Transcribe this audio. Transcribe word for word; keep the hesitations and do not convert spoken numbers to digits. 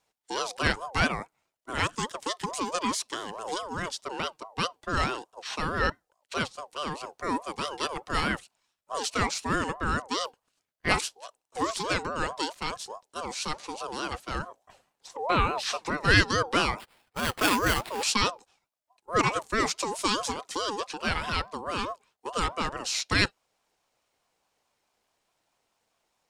He's got better, but I think if he comes into this game and he wants to make the big play, sure, Justin Fields and prove that they can get the drives, he starts throwing the bird deep. Yes, who's the number one defense? Interceptions in the N F L. The Bears should do very, very better. They're pretty real cool set. One of the first two things in a team that you gotta have to win, you gotta be able to stop